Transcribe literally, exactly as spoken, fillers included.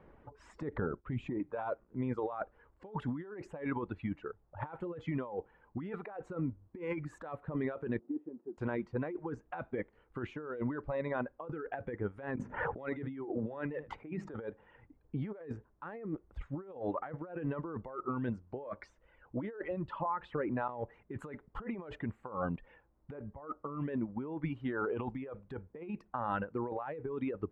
sticker. Appreciate that. It means a lot. Folks, we are excited about the future. I have to let you know, we have got some big stuff coming up in addition to tonight. Tonight was epic for sure, and we're planning on other epic events. I want to give you one taste of it. You guys, I am thrilled. I've read a number of Bart Ehrman's books. We are in talks right now. It's like pretty much confirmed that Bart Ehrman will be here. It'll be a debate on the reliability of the